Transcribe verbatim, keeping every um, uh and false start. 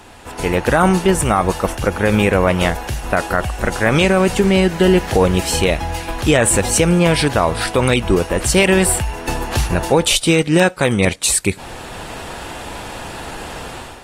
в Telegram без навыков программирования, так как программировать умеют далеко не все. Я совсем не ожидал, что найду этот сервис на почте для коммерческих.